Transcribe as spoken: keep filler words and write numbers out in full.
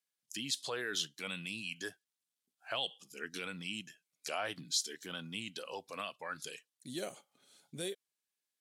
these players are going to need help. They're going to need guidance. They're going to need to open up, aren't they? Yeah. They